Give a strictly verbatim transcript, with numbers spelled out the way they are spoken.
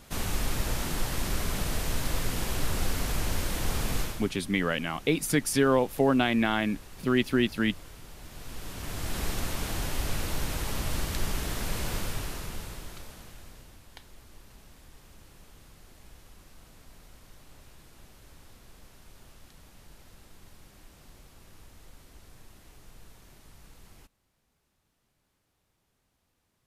which is me right now. eight six zero, four nine nine, three three three.